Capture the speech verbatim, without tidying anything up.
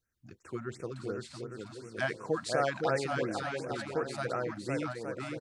If Twitter still exists, at Courtside I N D, Courtside I N D.